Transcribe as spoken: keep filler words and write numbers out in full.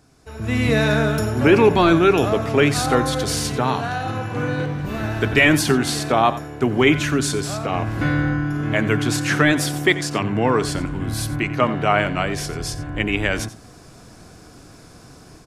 Little by little, the place starts to stop. The dancers stop, the waitresses stop, and they're just transfixed on Morrison, who's become Dionysus, and he has